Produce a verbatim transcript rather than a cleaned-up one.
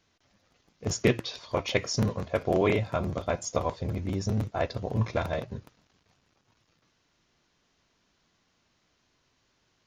Es gibt Frau Jackson und Herr Bowe haben bereits darauf hingewiesen weitere Unklarheiten.